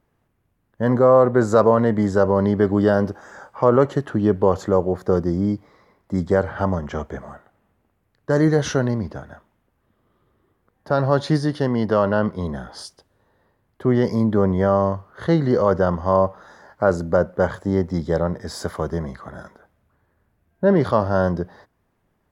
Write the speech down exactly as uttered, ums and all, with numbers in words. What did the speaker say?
انگار به زبان بی زبانی بگویند حالا که توی باطلاق افتاده ای دیگر همانجا بمان. دلیلش را نمیدانم. تنها چیزی که میدانم این است: توی این دنیا خیلی آدم‌ها از بدبختی دیگران استفاده می‌کنند. نمی‌خواهند